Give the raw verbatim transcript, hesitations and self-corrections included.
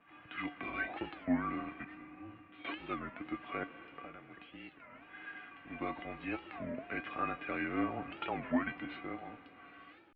Toujours pareil, contrôle, sonde va être à peu près à la moitié. On va agrandir pour être à l'intérieur, en bois l'épaisseur.